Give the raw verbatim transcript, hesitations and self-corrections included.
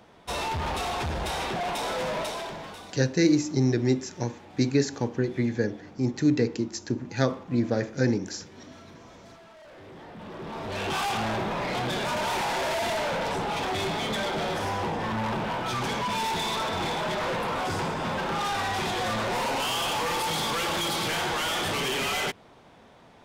Cathay is in the midst of biggest corporate revamp in two decades to help revive earnings.